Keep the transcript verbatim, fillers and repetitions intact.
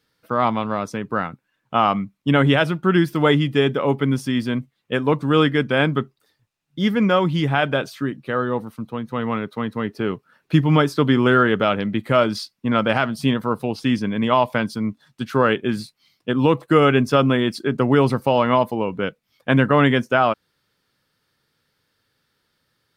for Amon-Ra Saint Brown. Um, you know, he hasn't produced the way he did to open the season. It looked really good then, but even though he had that streak carry over from twenty twenty-one to twenty twenty-two, people might still be leery about him because, you know, they haven't seen it for a full season. And the offense in Detroit is, it looked good, and suddenly it's it, the wheels are falling off a little bit. And they're going against Dallas.